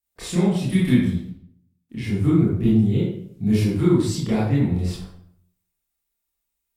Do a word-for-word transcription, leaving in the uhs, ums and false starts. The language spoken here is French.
Action si tu te dis « Je veux me baigner, mais je veux aussi garder mon esprit ».